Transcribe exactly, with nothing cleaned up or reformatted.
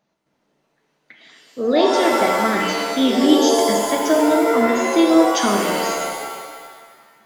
Later that month he reached a settlement on the civil charges.